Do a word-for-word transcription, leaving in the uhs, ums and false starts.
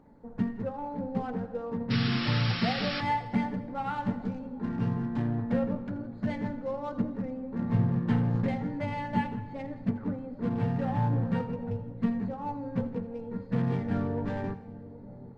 Don't wanna go. Better at anthropology. Purple boots and a golden dream. Standing there like a Tennessee queen, singing, don't look at me, don't look at me, singing, oh.